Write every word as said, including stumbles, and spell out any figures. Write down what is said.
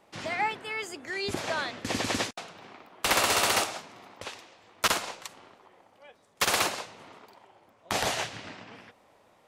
That right there is a grease gun.